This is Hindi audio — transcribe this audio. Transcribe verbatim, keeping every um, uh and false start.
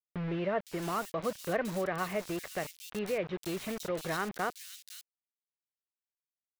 मेरा दिमाग बहुत गर्म हो रहा है देखकर कि वे एजुकेशन प्रोग्राम का